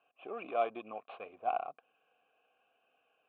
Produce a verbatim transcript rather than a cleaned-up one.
Surely I did not say that.